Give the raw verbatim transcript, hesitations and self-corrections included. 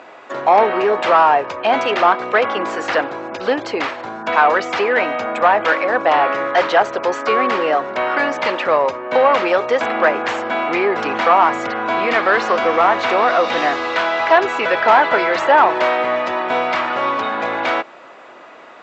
all-wheel drive, anti-lock braking system, Bluetooth, power steering, driver airbag, adjustable steering wheel, cruise control, four-wheel disc brakes, rear defrost, universal garage door opener. Come see the car for yourself.